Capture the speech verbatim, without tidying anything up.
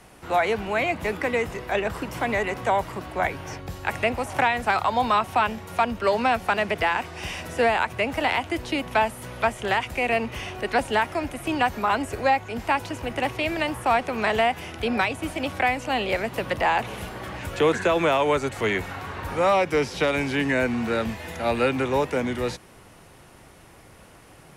Baie mooi. Ek dink hulle het hulle goed van hulle taak gekwyt. Ek dink ons vrouens hou almal maar van van blomme en van 'n bederf. So ek dink hulle attitude was was lekker en dit was lekker om te sien dat mans ook in touch is met hulle feminine side om hulle die meisies en die vrouens in hulle lewe te bederf. George, tell me, how was it for you? No, it was challenging and um, I learned a lot and it was